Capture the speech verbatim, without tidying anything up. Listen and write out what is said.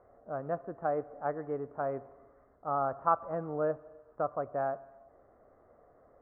uh, nested types, aggregated types, uh, top-end lists, stuff like that.